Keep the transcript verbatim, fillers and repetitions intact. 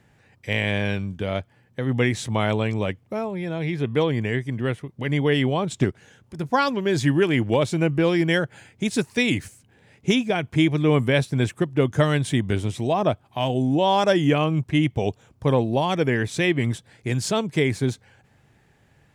And uh, everybody's smiling like, well, you know, he's a billionaire. He can dress any way he wants to. But the problem is he really wasn't a billionaire. He's a thief. He got people to invest in his cryptocurrency business. A lot of, a lot of young people put a lot of their savings, in some cases,